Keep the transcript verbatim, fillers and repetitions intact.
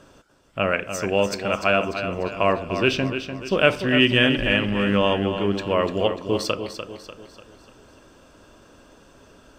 Alright, All so right, Walt's so kind of high up, looks in a more powerful position. position. So F three again, and we're, uh, we'll go to our Walt close-up.